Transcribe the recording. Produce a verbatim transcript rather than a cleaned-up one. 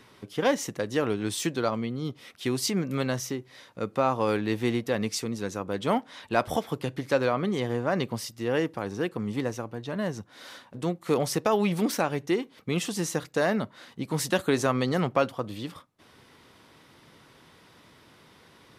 qui reste, c'est-à-dire le, le sud de l'Arménie, qui est aussi menacé euh, par euh, les velléités annexionnistes de l'Azerbaïdjan, la propre capitale de l'Arménie, Erevan, est considérée par les Azéris comme une ville azerbaïdjanaise. Donc euh, on ne sait pas où ils vont s'arrêter, mais une chose est certaine, ils considèrent que les Arméniens n'ont pas le droit de vivre.